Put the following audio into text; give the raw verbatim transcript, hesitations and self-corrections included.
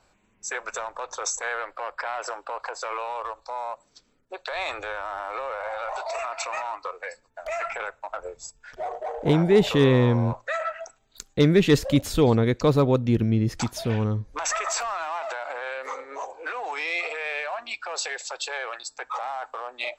seguitano un po' Trastevere, un po' a casa, un po' a casa loro, un po'... Dipende, allora era tutto un altro mondo all'epoca, perché era come adesso. E invece... Ecco... E invece Schizzona, che cosa può dirmi di Schizzona? Ma Schizzona, guarda, ehm, lui eh, ogni cosa che faceva, ogni spettacolo, ogni...